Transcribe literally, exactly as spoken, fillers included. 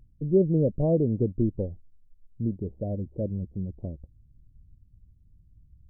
"Forgive me a pardon, good people," Mudra shouted suddenly from the cart.